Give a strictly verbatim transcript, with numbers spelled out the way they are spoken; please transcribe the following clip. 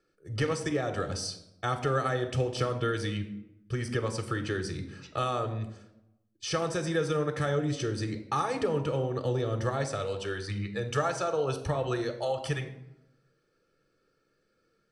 give us the address. After I had told Sean Dursey, please give us a free jersey. Um, Sean says he doesn't own a Coyotes jersey. I don't own a Leon Draisaitl jersey. And Draisaitl is probably, all kidding...